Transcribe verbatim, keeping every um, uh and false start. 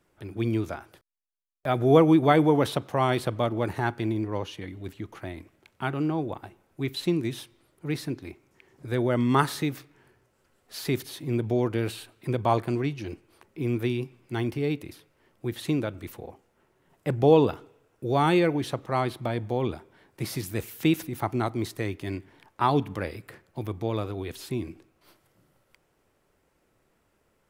And we knew that. Uh, were we, why we were surprised about what happened in Russia with Ukraine? I don't know why. We've seen this recently. There were massive shifts in the borders in the Balkan region in the nineteen eighties. We've seen that before. Ebola. Why are we surprised by Ebola? This is the fifth, if I'm not mistaken, outbreak of Ebola that we have seen.